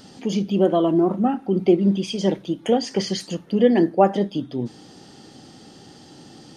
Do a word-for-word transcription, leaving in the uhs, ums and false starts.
La part expositiva de la norma conté vint-i-sis articles que s'estructuren en quatre títols.